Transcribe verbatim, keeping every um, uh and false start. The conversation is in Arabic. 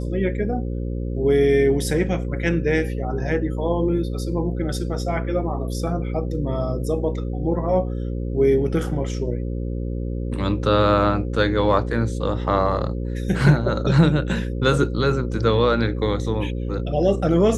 الصينيه كده و- وسايبها في مكان دافي على الهادي خالص. اسيبها، ممكن اسيبها ساعه كده مع نفسها لحد ما تظبط امورها و- وتخمر شويه. انت انت جوعتني الصراحة. لازم لازم تدوقني الكرواسون. خلاص انا بص